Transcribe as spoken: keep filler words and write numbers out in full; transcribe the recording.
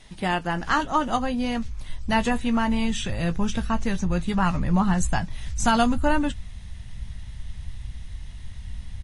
کردن. الان آقای نجفی منش پشت خط ارتباطی برنامه ما هستن. سلام میکنم به